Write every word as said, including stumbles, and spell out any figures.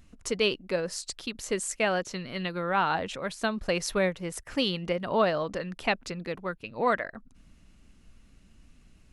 To date, Ghost keeps his skeleton in a garage or someplace where it is cleaned and oiled and kept in good working order.